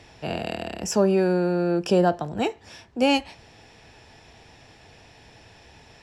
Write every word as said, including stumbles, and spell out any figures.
えー、そういう系だったのね。で